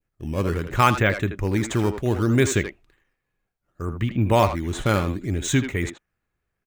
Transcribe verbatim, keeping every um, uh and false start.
The mother had contacted police to report her missing. Her beaten body was found in a suitcase